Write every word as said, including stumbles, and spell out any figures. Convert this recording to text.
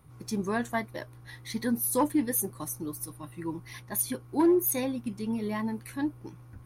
Mit dem World Wide Web steht uns so viel Wissen kostenlos zur Verfügung, dass wir unzählige Dinge lernen könnten.